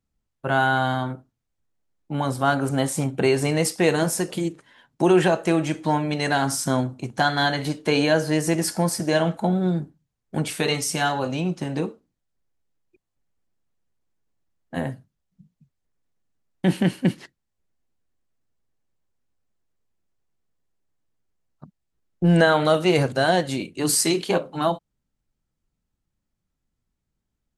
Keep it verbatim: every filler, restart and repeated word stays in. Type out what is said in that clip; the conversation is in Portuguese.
para umas vagas nessa empresa e na esperança que, por eu já ter o diploma em mineração e estar na área de T I, às vezes eles consideram como um, um diferencial ali, entendeu? É. Não, na verdade, eu sei que a maior